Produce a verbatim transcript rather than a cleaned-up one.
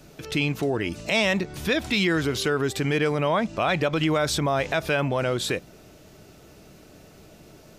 fifteen forty. And fifty years of service to Mid-Illinois by W S M I F M one oh six.